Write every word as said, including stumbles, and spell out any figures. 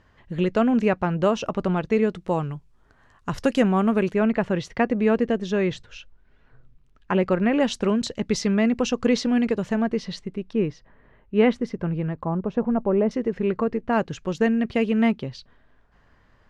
Γλιτώνουν διαπαντός από το μαρτύριο του πόνου. Αυτό και μόνο βελτιώνει καθοριστικά την ποιότητα της ζωής τους. Αλλά η Κορνέλια Στρούντς επισημαίνει πόσο κρίσιμο είναι και το θέμα της αισθητικής. Η αίσθηση των γυναικών, πως έχουν απολέσει τη θηλυκότητά τους, πως δεν είναι πια γυναίκες.